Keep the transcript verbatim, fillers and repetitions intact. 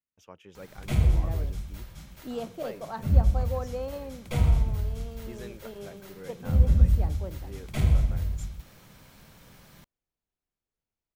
Watchers like han y es que like, hacía fuego lento he's in Vancouver right now, like, cuéntame.